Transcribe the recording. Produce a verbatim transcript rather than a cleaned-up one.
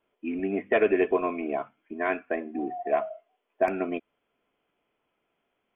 il Ministero dell'Economia, Finanza e Industria sta nominando